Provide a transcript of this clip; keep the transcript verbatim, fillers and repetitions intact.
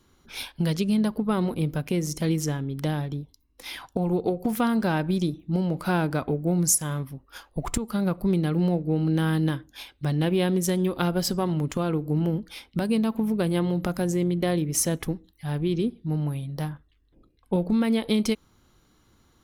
nga gigenda kubaamu empaka ezitali za midaali. Olwo okuva nga abiri mu mukaaga ogw'omusanvu okutuuka nga kumi na lumu ogw'omunaana, bannabyamizannyo abasoba mu mutwalo gumu bagenda kuvuganya mu mpaka z'emidaali bisatu abiri mu mwenda. Okumanya ente